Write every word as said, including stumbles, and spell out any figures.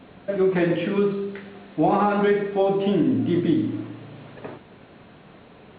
You can choose one hundred fourteen D B.